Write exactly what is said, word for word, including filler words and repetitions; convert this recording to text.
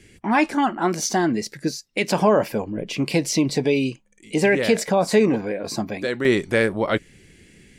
I can't understand this because it's a horror film, Rich, and kids seem to be... Is there a yeah. kids' cartoon of it or something? There is. There, well, I,